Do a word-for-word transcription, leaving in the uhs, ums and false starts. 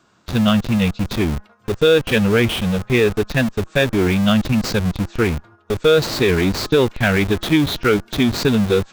to nineteen eighty-two. The third generation appeared the tenth of February nineteen seventy-three. The first series still carried a two-stroke two-cylinder